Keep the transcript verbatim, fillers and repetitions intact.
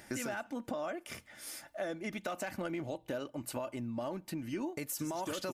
Im Apple Park. Ähm, ich bin tatsächlich noch in meinem Hotel, und zwar in Mountain View. Jetzt das machst du das